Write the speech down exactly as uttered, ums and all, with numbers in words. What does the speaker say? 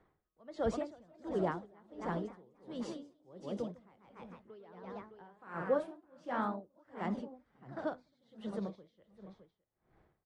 我们首先请陆洋分享一组最新国际动态。陆洋，呃，法国宣布向乌克兰提供坦克，是不是这么回事？这么回事？